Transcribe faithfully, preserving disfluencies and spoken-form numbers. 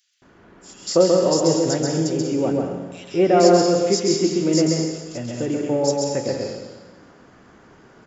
first August nineteen eighty-one, eight hours fifty-six minutes and thirty-four seconds.